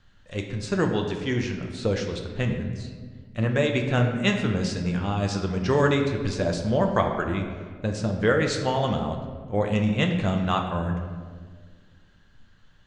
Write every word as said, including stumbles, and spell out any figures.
a considerable diffusion of socialist opinions, and it may become infamous in the eyes of the majority to possess more property than some very small amount or any income not earned